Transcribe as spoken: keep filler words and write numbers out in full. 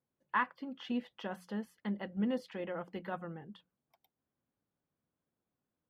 Acting Chief Justice and Administrator of the Government.